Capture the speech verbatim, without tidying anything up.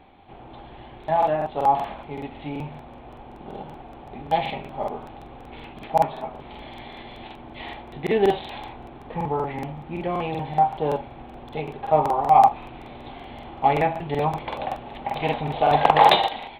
Now that's off, you can see the ignition cover, the points cover. To do this conversion, you don't even have to take the cover off. All you have to do is get it from the side plate,